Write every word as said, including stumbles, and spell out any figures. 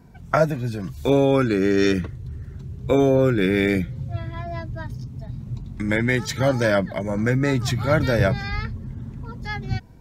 Hadi kızım. Oley. Oley. Memeyi çıkar da yap ama memeyi çıkar da yap.